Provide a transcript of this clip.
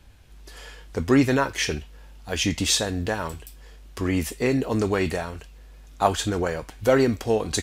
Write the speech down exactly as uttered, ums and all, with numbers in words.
The breathe in action as you descend down. Breathe in on the way down, out on the way up. Very important to